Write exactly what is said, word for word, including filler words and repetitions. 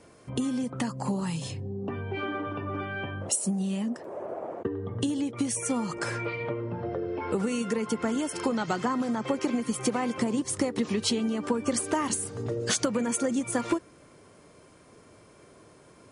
или такой? Снег или песок? Выиграйте поездку на Багамы на покерный фестиваль «Карибское приключение Покер Старс», чтобы насладиться покером.